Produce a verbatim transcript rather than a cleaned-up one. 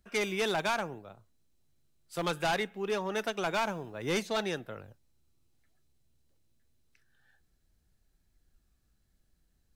के लिए लगा रहूंगा, समझदारी पूरे होने तक लगा रहूंगा, यही स्वनियंत्रण है।